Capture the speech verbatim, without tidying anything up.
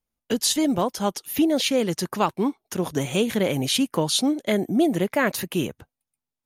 It swimbad hat finansjele tekoarten troch de hegere energiekosten en mindere kaartferkeap.